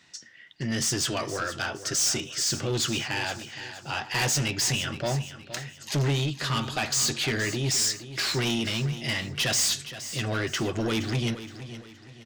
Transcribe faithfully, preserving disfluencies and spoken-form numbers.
And this is what we're about to see. Suppose we have, uh, as an example, three complex securities trading, and just in order to avoid re